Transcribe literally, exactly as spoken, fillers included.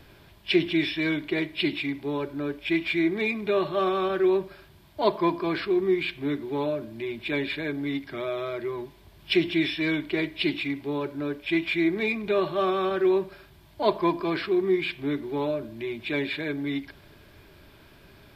Csicsi szőke, csicsi barna, csicsi mind a három, a kakasom is megvan, nincsen semmi károm. Csicsi szőke, csicsi barna, csicsi mind a három, a kakasom is megvan, nincsen semmi károm.